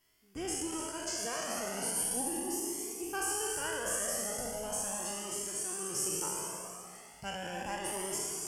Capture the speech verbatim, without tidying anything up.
desburocratizar os serviços públicos e facilitar o acesso da população à administração municipal. Para